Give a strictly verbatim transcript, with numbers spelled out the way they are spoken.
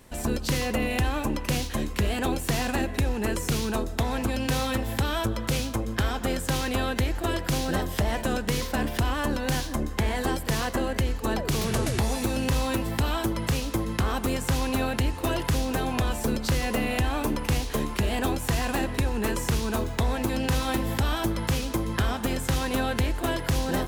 Succede anche che non serve più nessuno, ognuno infatti ha bisogno di qualcuno. L'effetto di farfalla è l'astrato di qualcuno, ognuno infatti ha bisogno di qualcuno, ma succede anche che non serve più nessuno, ognuno infatti ha bisogno di qualcuno.